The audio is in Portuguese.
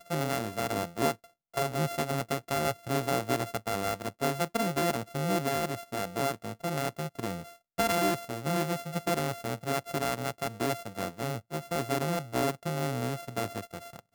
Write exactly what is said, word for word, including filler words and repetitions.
Se não usaram do, alguns podem tentar resolver essa palavra, pois aprenderam que mulheres que abortam cometem crimes. Por isso, não existe diferença entre atirar na cabeça de alguém ou fazer um aborto no início da gestação.